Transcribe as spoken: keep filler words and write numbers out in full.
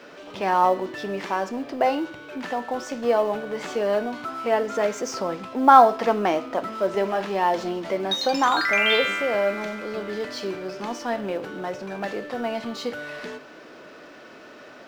que é algo que me faz muito bem, então consegui ao longo desse ano realizar esse sonho. Uma outra meta, fazer uma viagem internacional. Então esse ano um dos objetivos, não só é meu, mas do meu marido também, a gente